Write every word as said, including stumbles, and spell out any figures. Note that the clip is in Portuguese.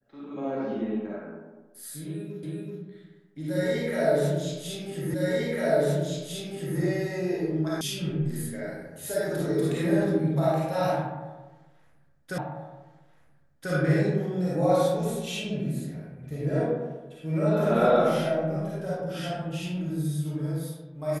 Tudo maravilha, cara. Sim, sim. E daí, cara, a gente tinha que ver, e daí, cara, a gente tinha que ver uma team desse cara. Que sabe que eu tô, eu tô querendo impactar também num negócio nos timbres, cara, entendeu? Tipo, não tentar Aham. puxar, não tentar puxar um timbre dos instrumentos mais